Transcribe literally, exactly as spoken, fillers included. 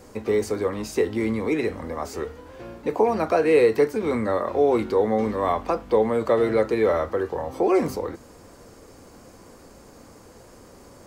ペースト状にして牛乳を入れて飲んでます。でこの中で鉄分が多いと思うのはパッと思い浮かべるだけではやっぱりこのほうれん草です。